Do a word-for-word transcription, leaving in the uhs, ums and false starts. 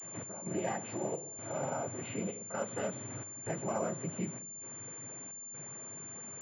from the actual uh, machining process, as well as to keep